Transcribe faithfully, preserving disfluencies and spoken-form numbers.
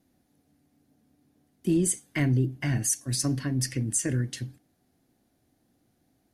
These and the S are sometimes considered to